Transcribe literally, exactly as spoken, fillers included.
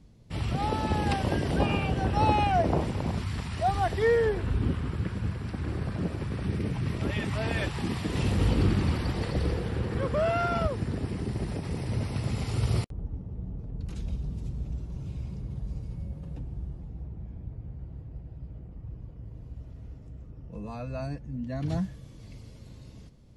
La, la llama